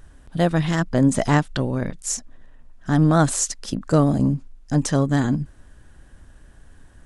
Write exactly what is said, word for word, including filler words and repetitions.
Whatever happens afterwards, I must keep going until then.